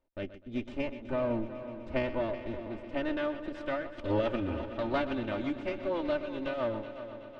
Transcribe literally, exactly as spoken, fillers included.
Like, you can't go ten, well, it was ten and oh to start? eleven and oh. eleven and oh. You can't go eleven and oh